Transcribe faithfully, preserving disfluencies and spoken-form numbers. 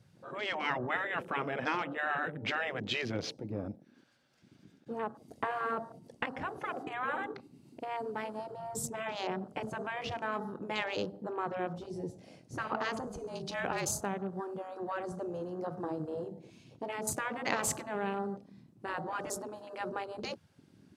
who you are, where you're from, and how your journey with Jesus began. Yeah, uh, I come from Iran, and my name is Maryam. It's a version of Mary, the mother of Jesus. So as a teenager, I started wondering what is the meaning of my name, and I started asking around that what is the meaning of my name.